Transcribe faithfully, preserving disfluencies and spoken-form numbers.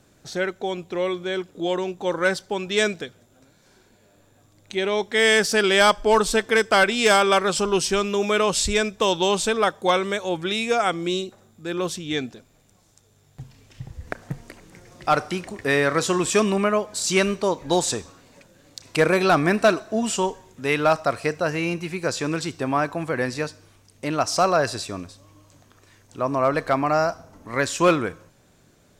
hacer control del quórum correspondiente. Quiero que se lea por secretaría la resolución número ciento doce, la cual me obliga a mí de lo siguiente. Artículo, eh, resolución número ciento doce, que reglamenta el uso de las tarjetas de identificación del sistema de conferencias en la sala de sesiones. La Honorable Cámara resuelve